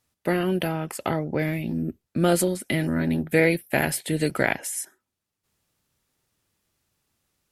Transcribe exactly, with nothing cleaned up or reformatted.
Brown dogs are wearing muzzles and running very fast through the grass.